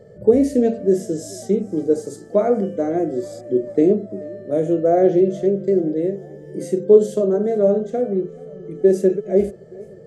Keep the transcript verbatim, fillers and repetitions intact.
Conhecimento desses ciclos, dessas qualidades do tempo, vai ajudar a gente a entender e se posicionar melhor ante a vida. E perceber, aí